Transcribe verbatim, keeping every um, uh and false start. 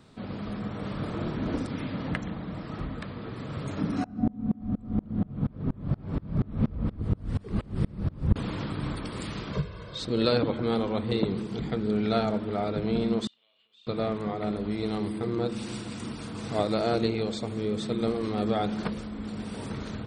بسم الله الرحمن الرحيم. الحمد لله رب العالمين، والسلام على نبينا محمد وعلى آله وصحبه وسلم. أما بعد،